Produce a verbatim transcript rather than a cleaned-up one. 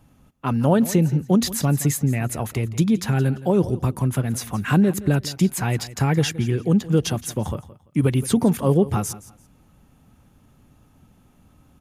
Am neunzehnten und zwanzigsten März auf der digitalen Europakonferenz von Handelsblatt, Die Zeit, Tagesspiegel und Wirtschaftswoche über die Zukunft Europas.